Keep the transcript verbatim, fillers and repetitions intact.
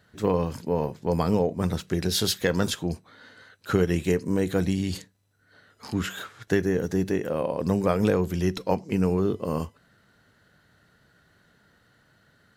hvor, hvor, hvor mange år man har spillet, så skal man sgu køre det igennem, ikke? Og lige huske det der og det der, og nogle gange laver vi lidt om i noget, og